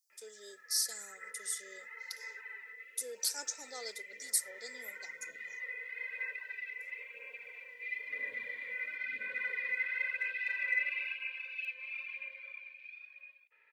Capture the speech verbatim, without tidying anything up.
就是像就是就是他创造了整个地球的那种感觉吗？